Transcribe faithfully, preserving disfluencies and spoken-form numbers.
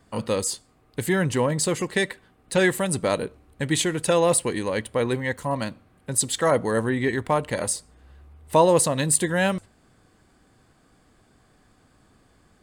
with us. If you're enjoying Social Kick, tell your friends about it, and be sure to tell us what you liked by leaving a comment, and subscribe wherever you get your podcasts. Follow us on Instagram